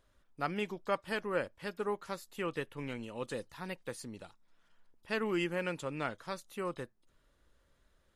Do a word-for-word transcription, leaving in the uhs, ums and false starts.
남미 국가 페루의 페드로 카스티오 대통령이 어제 탄핵됐습니다. 페루 의회는 전날 카스티오 대...